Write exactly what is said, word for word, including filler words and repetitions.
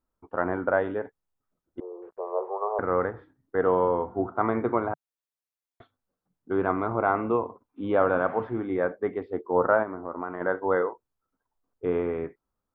mostrar en el tráiler y tengo algunos errores, pero justamente con las lo irán mejorando y habrá la posibilidad de que se corra de mejor manera el juego. Eh,